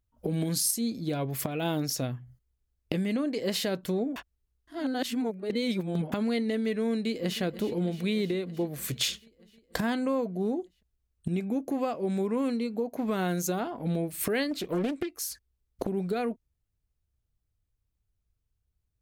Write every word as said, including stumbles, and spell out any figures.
omunsi ya Bufaransa. Emirundi eshatu hamwe n'emirundi eshatu omu bwire bw'obufuki, kandi ogu nigwo kuba omurundi gw'okubanza omu French Olympics kuruga